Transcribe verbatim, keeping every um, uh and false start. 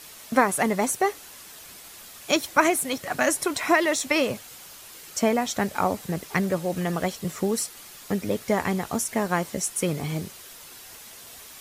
Was, eine Wespe? Ich weiß nicht, aber es tut höllisch weh. Taylor stand auf mit angehobenem rechten Fuß und legte eine Oscar-reife Szene hin.